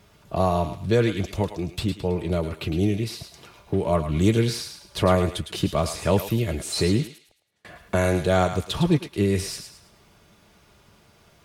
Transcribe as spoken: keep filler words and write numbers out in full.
uh, very important people in our communities who are leaders trying to keep us healthy and safe. And uh, the topic is